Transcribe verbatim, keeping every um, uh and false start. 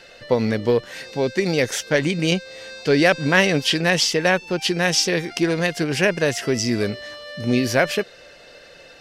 Помню, бо по тим, як спалили, то я, мając trzynaście lat, po trzynaście kilometrów żebrać chodziłem. Mój zawsze